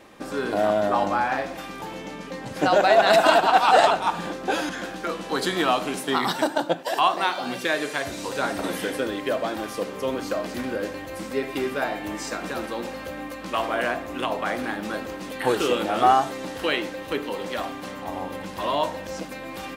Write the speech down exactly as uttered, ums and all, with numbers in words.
是老白，老白男。委屈你了 ，Christine。好，那我们现在就开始投下你们神圣的一票，把你们手中的小金人直接贴在你想象中老白男老白男们可能会会投的票。哦，好喽。